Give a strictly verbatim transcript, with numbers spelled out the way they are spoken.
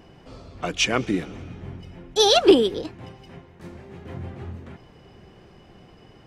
A champion. Eevee!